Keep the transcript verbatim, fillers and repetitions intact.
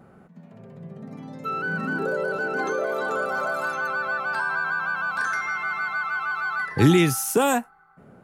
Лиса